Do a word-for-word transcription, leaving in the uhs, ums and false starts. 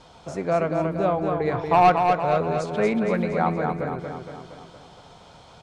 பசிக்காரங்க வந்து அவங்களுடைய ஹார்ட் அதாவது ஸ்ட்ரெயின் பண்ணிக்காம இருக்காங்க.